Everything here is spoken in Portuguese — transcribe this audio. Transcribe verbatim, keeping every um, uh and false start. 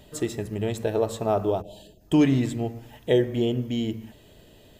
seiscentos milhões está relacionado a turismo, Airbnb,